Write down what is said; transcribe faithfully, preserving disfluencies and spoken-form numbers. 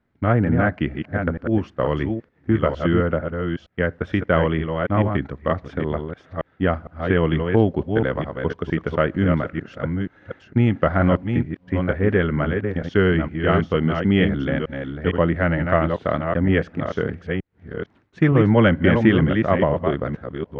Nainen näki, että puusta oli hyvä syödä ja että sitä oli nautinto katsella ja se oli houkutteleva, koska siitä sai ymmärrystä. Niinpä hän otti siitä hedelmän ja söi ja antoi myös miehelleen, joka oli hänen kanssaan, ja mieskin söi. Silloin molempien silmät avautuivat